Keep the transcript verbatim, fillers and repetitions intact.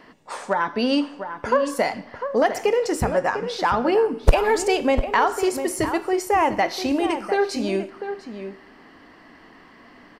crappy, crappy person. person. Let's get into some Let's of them, shall we? Them, shall in her we? statement, in her Elsie statement, specifically Elsie said that she made it clear to you